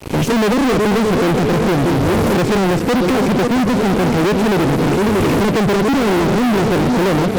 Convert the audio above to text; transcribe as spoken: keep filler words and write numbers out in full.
La suma de la ronda del setenta por ciento refiere a las cercas y pacientes con cuarenta y ocho milímetros. La temperatura en las rumblas de Barcelona